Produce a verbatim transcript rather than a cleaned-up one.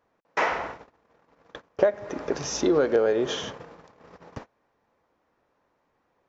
как ты красиво говоришь